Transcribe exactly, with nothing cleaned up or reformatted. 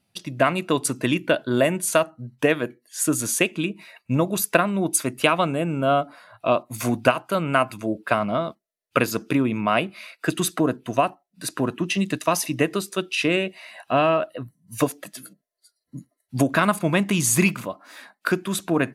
данните от сателита Landsat девет са засекли много странно оцветяване на а, водата над вулкана през април и май, като според това, според учените това свидетелства, че а, в, вулкана в момента изригва, като според